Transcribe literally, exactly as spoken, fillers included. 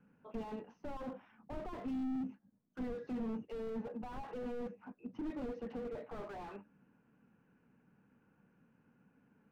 And so what that means for your students is that is typically a certificate program.